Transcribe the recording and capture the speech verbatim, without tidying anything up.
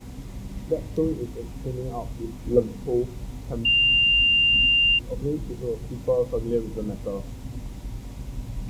that soon is extending out its loophole hopefully to people familiar with the matter.